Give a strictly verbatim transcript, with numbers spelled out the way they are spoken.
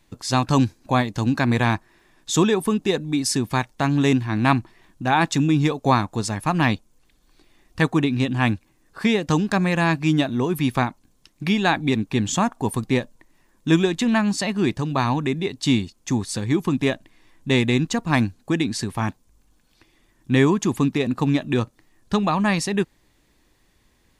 giao thông qua hệ thống camera, số liệu phương tiện bị xử phạt tăng lên hàng năm đã chứng minh hiệu quả của giải pháp này. Theo quy định hiện hành, khi hệ thống camera ghi nhận lỗi vi phạm, ghi lại biển kiểm soát của phương tiện, lực lượng chức năng sẽ gửi thông báo đến địa chỉ chủ sở hữu phương tiện để đến chấp hành quyết định xử phạt. Nếu chủ phương tiện không nhận được, thông báo này sẽ được